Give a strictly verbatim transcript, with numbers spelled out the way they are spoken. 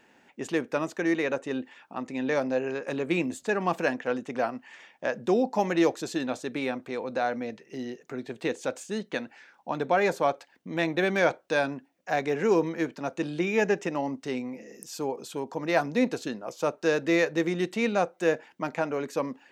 I slutändan ska det ju leda till antingen löner eller vinster om man förenklar lite grann. Då kommer det också synas i B N P och därmed i produktivitetsstatistiken. Om det bara är så att mängder med möten äger rum utan att det leder till någonting så, så kommer det ändå inte synas. Så att det, det vill ju till att man kan då liksom